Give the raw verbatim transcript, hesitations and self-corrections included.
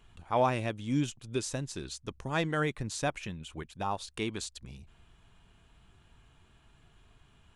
how I have used the senses, the primary conceptions which thou gavest me.